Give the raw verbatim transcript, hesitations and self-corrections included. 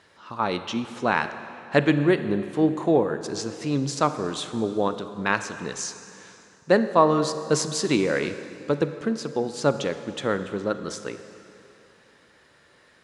High G flat had been written in full chords as the theme suffers from a want of massiveness. Then follows a subsidiary, but the principal subject returns relentlessly.